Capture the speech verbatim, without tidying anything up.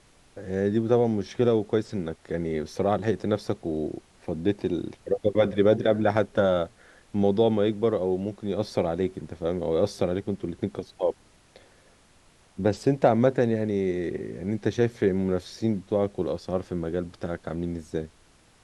هي دي طبعا مشكلة، وكويس انك يعني بصراحة لحقت نفسك وفضيت الحركة بدري بدري قبل حتى الموضوع ما يكبر، او ممكن يأثر عليك انت فاهم، او يأثر عليك انتوا الاتنين كصحاب. بس انت عامة يعني، يعني انت شايف المنافسين بتوعك والاسعار في المجال بتاعك عاملين ازاي؟